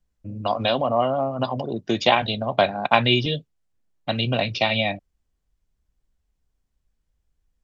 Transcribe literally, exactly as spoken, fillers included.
Nó nếu mà nó nó không có từ, từ cha thì nó phải là Annie chứ. Annie mới là anh trai nha.